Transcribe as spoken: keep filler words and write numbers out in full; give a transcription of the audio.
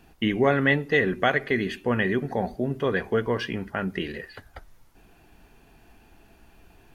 Igualmente el parque dispone de un conjunto de juegos infantiles.